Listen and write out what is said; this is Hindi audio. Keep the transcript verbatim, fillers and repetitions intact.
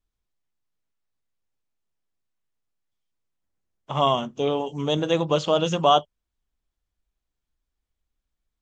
हाँ तो मैंने देखो बस वाले से बात।